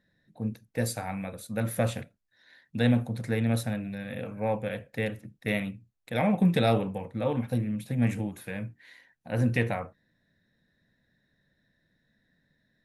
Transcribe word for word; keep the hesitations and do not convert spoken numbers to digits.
كنت التاسع على المدرسة، ده الفشل. دايما كنت تلاقيني مثلا الرابع التالت التاني كده، عمري ما كنت الأول. برضه الأول محتاج محتاج مجهود، فاهم؟ لازم تتعب.